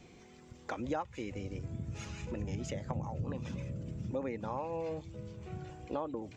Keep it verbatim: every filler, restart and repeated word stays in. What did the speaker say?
cảm giác thì thì thì mình nghĩ sẽ không ổn này, bởi vì nó nó đủ